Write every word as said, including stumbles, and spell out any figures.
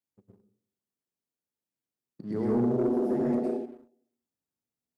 يو